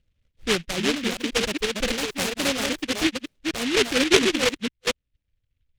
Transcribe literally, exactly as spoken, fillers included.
என் பையன்